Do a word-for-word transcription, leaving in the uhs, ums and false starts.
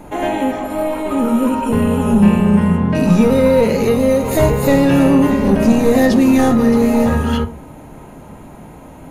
Yeah, o que és minha mulher.